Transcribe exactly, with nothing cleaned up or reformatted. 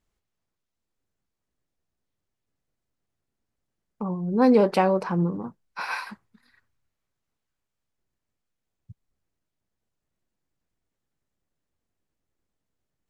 哦，那你有加入他们吗？